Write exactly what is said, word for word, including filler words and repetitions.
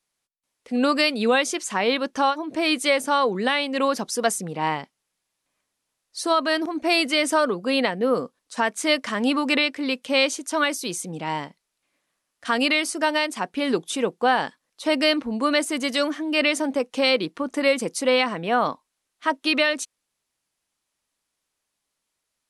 등록은 이월 십사일부터 홈페이지에서 온라인으로 접수받습니다. 수업은 홈페이지에서 로그인한 후 좌측 강의 보기를 클릭해 시청할 수 있습니다. 강의를 수강한 자필 녹취록과 최근 본부 메시지 중 한 개를 선택해 리포트를 제출해야 하며 학기별